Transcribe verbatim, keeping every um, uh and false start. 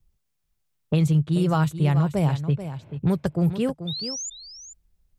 Ensin kiivaasti ja nopeasti, mutta kun kiu...